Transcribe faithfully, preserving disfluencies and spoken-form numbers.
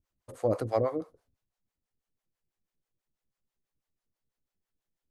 في وقت فراغك؟